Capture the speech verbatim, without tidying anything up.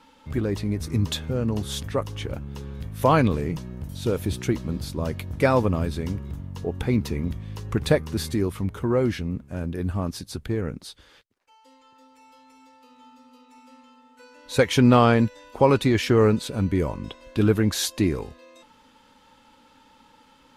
manipulating its internal structure. Finally, surface treatments like galvanizing or painting protect the steel from corrosion and enhance its appearance. Section nine. Quality assurance and beyond. Delivering steel.